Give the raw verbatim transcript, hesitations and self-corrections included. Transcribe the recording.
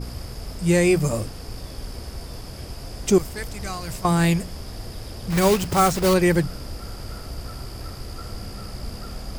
yay vote to a fifty dollars fine. No possibility of a